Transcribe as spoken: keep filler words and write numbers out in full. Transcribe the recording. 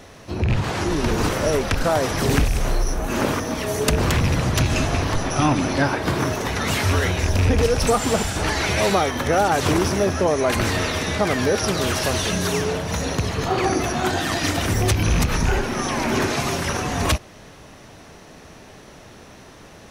Hey, Christ, please. Oh my god. Nigga, that's why I'm like, oh my god, dude. Somebody thought like some kind of missiles or something.